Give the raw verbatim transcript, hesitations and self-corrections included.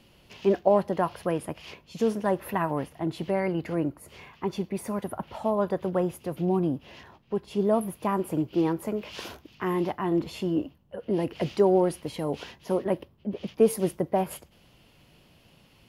in orthodox ways. Like, she doesn't like flowers and she barely drinks, and she'd be sort of appalled at the waste of money, but she loves dancing, dancing, and and she like adores the show. So like this was the best